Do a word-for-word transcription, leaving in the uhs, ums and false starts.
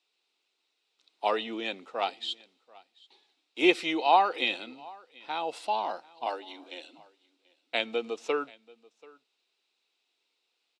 Are you in Christ? If you are in, how far are you in? And then the third